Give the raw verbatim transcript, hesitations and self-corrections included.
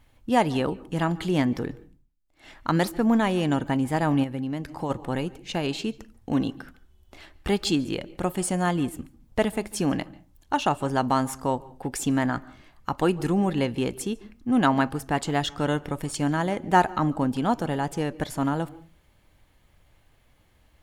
iar eu eram clientul. Am mers pe mâna ei în organizarea unui eveniment corporate și a ieșit unic. Precizie, profesionalism, perfecțiune. Așa a fost la Bansko cu Ximena. Apoi drumurile vieții nu ne-au mai pus pe aceleași cărări profesionale, dar am continuat o relație personală